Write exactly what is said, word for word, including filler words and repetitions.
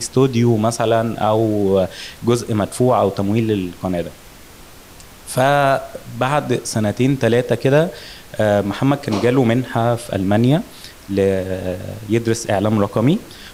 استوديو مثلا او جزء مدفوع او تمويل للقناه ده. فبعد سنتين ثلاثه كده محمد كان جاله منحه في المانيا يدرس اعلام رقمي،